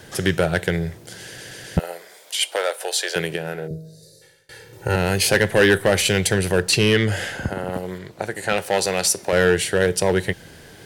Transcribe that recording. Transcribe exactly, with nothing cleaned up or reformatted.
to be back and uh, just play that full season again. And uh, second part of your question in terms of our team, um, I think it kind of falls on us, the players, right? It's all we can.